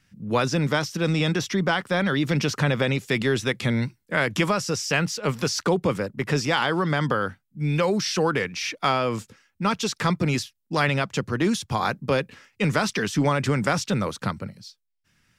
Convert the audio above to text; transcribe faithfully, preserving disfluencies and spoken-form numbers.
was invested in the industry back then, or even just kind of any figures that can uh, give us a sense of the scope of it? Because, yeah, I remember no shortage of not just companies lining up to produce pot, but investors who wanted to invest in those companies.